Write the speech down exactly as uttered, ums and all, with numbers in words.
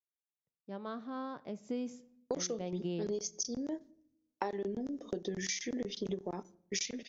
Yamaha S S Aujourd'hui, on estime à le nombre de Jules Villois, Jules